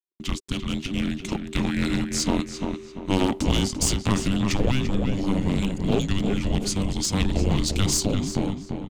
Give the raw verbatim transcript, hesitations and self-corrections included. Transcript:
just did an engineering job going ahead, so uh, please sit back and enjoy. We'll have a longer than usual episode, as I say, with all those guests on.